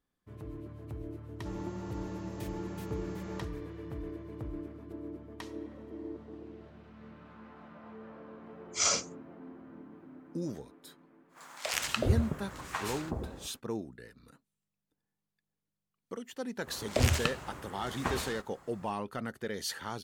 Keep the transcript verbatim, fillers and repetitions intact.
Úvod. Jen tak plout s proudem. Proč tady tak sedíte a tváříte se jako obálka, na které schází